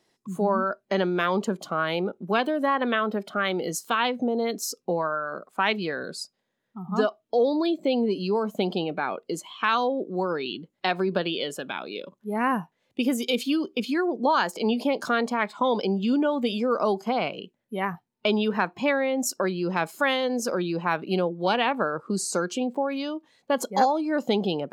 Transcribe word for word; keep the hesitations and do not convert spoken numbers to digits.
mm-hmm. for an amount of time, whether that amount of time is five minutes or five years, uh-huh. the only thing that you're thinking about is how worried everybody is about you. Yeah. Because if you if you're lost and you can't contact home and you know that you're okay, yeah, and you have parents or you have friends or you have, you know, whatever who's searching for you, that's yep. all you're thinking about.